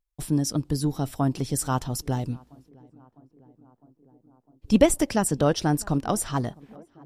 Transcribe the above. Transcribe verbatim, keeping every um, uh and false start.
offenes und besucherfreundliches Rathaus bleiben. Die beste Klasse Deutschlands kommt aus Halle.